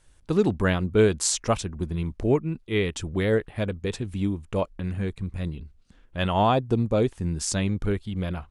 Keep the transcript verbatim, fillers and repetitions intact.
The little brown bird strutted with an important air to where it had a better view of Dot and her companion, and eyed them both in the same perky manner.